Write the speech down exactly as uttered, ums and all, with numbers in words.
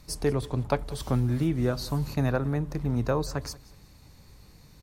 Este, los contactos con Libia son generalmente limitados a expediciones.